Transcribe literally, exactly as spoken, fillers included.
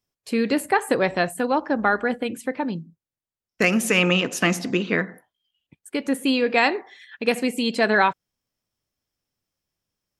to discuss it with us. So welcome, Barbara. Thanks for coming. Thanks, Amy. It's nice to be here. It's good to see you again. I guess we see each other often.